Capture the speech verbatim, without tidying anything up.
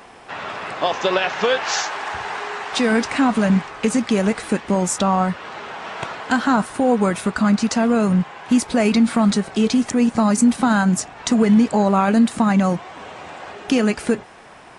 Off the left foot. Gerard Cavlin is a Gaelic football star. A half-forward for County Tyrone, he's played in front of eighty-three thousand fans to win the All-Ireland final. Gaelic football